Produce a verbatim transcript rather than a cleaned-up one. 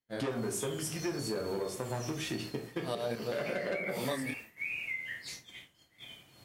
Evet. Gelmezsen biz gideriz yani. Orası da farklı bir şey. Hayır. Olmaz.